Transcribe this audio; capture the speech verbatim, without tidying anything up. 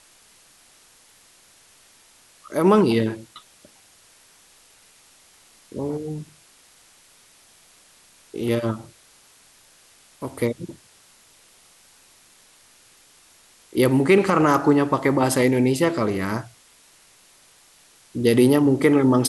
Emang iya. Oh, iya. Oke. Ya mungkin karena akunya pakai bahasa Indonesia kali ya. Jadinya mungkin memang